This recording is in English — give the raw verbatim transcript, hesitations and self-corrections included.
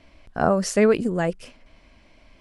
Oh, say what you like.